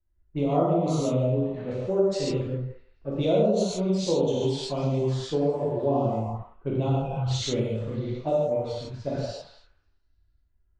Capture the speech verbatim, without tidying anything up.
The army was landed and the fort taken, but the undisciplined soldiers, finding store of wine, could not restrain from the utmost excess.